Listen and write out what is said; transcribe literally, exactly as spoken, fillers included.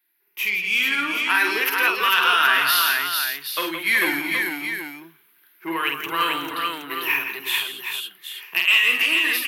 To you I lift up my eyes, O you who are enthroned in the heavens. And in this